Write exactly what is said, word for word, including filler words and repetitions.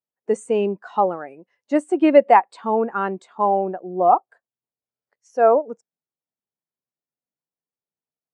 the same coloring, just to give it that tone on tone look. So let's